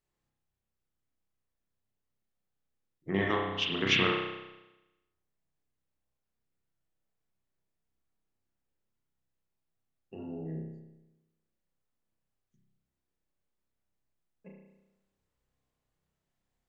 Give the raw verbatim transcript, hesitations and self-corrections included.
ايه نوع عشان ما اجيبش معاك؟ مم.